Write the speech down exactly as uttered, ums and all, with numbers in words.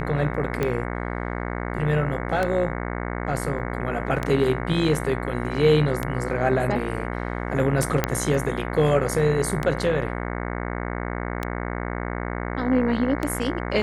con él porque primero no pago, paso como a la parte V I P, estoy con el D J, nos, nos regalan eh, algunas cortesías de licor, o sea, es súper chévere. Ah, me imagino que sí.